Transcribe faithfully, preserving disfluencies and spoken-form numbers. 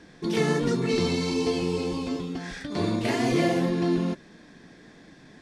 Calgary.